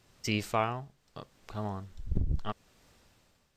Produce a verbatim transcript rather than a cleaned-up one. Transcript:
C file? Oh, come on.